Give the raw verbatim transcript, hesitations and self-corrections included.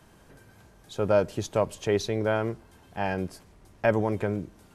so that he stops chasing them and everyone can